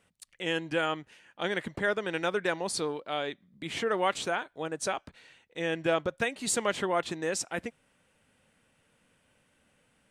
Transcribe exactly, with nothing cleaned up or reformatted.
And um, I'm going to compare them in another demo, so uh, be sure to watch that when it's up. And uh, but thank you so much for watching this. I think